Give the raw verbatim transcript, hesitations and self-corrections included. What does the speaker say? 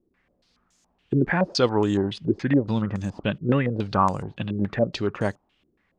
In the past several years, the city of Bloomington has spent millions of dollars in an attempt to attract